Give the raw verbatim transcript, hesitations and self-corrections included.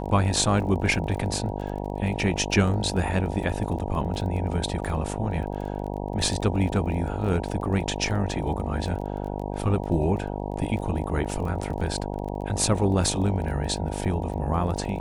By his side were Bishop Dickinson, H H Jones, the head of the ethical department in the University of California, Missus W W Hurd, the great charity organizer, Philip Ward, the equally great philanthropist, and several lesser luminaries in the field of morality,